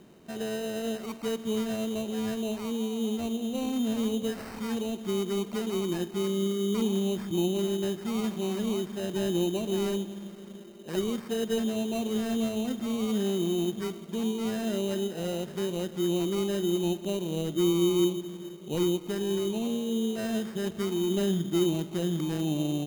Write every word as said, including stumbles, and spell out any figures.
ملائكة يا مريم إن الله يبشرك بكلمة منه اسمه المسيح عيسى بن مريم عيسى بن مريم وجيها في الدنيا والآخرة ومن المقربين ويكلم الناس في المهد وكهلا